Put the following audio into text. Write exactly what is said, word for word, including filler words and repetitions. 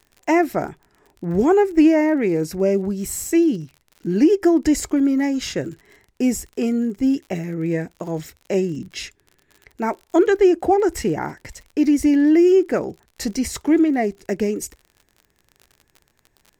However, one of the areas where we see legal discrimination is in the area of age. Now, under the Equality Act, it is illegal to discriminate against